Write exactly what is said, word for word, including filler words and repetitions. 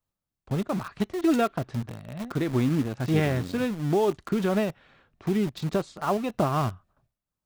보니까 마케팅 전략 같은데. 그래 보입니다, 사실. 예, 뭐 그 전에 둘이 진짜 싸우겠다.